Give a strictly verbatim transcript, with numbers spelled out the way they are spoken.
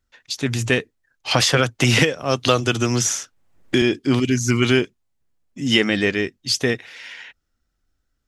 İşte bizde haşerat diye adlandırdığımız ı, ıvırı zıvırı yemeleri, işte